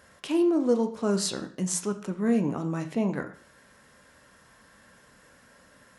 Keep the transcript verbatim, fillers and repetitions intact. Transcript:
came a little closer and slipped the ring on my finger.